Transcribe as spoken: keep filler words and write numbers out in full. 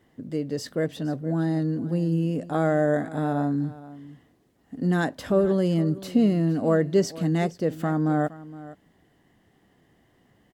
the description of when we are um, not totally in tune or disconnected from our